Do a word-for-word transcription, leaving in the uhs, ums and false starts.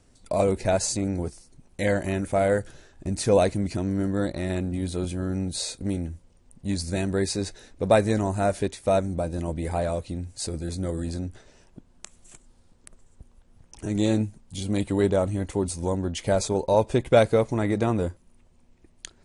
auto casting with air and fire until I can become a member and use those runes. I mean, use the Vambraces. But by then I'll have fifty-five, and by then I'll be high alching, so there's no reason. Again, just make your way down here towards the Lumbridge Castle. I'll pick back up when I get down there.